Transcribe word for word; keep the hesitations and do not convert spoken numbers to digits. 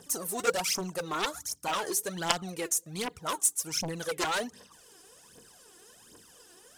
wurde das schon gemacht. Da ist im Laden jetzt mehr Platz zwischen den Regalen.